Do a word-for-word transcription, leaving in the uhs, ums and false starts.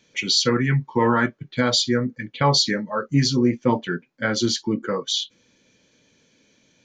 such as sodium, chloride, potassium, and calcium are easily filtered, as is glucose.